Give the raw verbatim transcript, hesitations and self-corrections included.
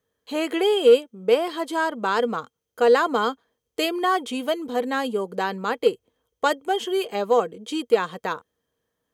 હેગડેએ બે હજાર બારમાં કલામાં તેમના જીવનભરના યોગદાન માટે પદ્મશ્રી એવોર્ડ જીત્યા હતા.